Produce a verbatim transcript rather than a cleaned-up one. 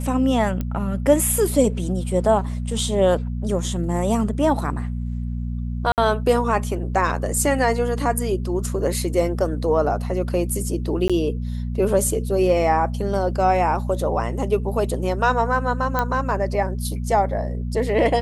方面，呃，跟四岁比，你觉得就是有什么样的变化吗？嗯，变化挺大的。现在就是他自己独处的时间更多了，他就可以自己独立，比如说写作业呀、拼乐高呀，或者玩，他就不会整天妈妈妈妈妈妈妈妈的这样去叫着，就是